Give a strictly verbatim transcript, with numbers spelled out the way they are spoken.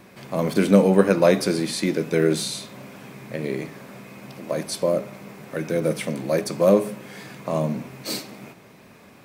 Um, if there's no overhead lights, as you see that there's a light spot right there, that's from the lights above. Um,